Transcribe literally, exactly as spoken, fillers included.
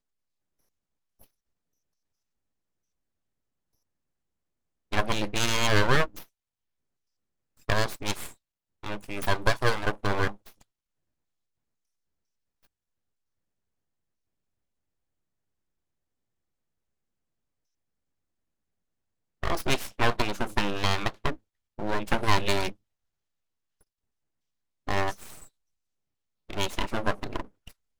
الراجل اللي بيه ورد. خلاص ماشي، ممكن يطبخها ونروح ورد. خلاص ماشي، ممكن نشوف المكتب ونشوف هيعمل ايه. خلاص ماشي، نشوفها في اليوم.